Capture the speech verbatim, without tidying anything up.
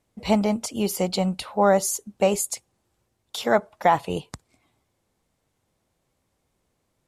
Independent usage in torus-based cryptography.